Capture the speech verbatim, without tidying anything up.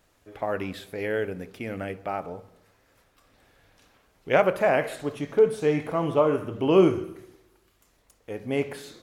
parties fared in the Canaanite battle. We have a text which you could say comes out of the blue. It makes